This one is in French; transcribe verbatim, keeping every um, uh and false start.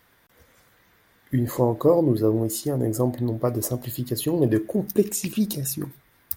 Une fois encore, nous avons ici un exemple non pas de simplification mais de complexification.